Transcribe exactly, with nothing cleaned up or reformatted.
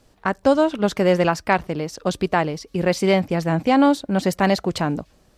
a todos los que desde las cárceles, hospitales y residencias de ancianos nos están escuchando.